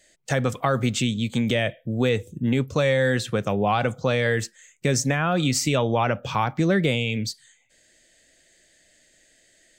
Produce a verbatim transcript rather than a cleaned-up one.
type of R P G you can get with new players, with a lot of players, because now you see a lot of popular games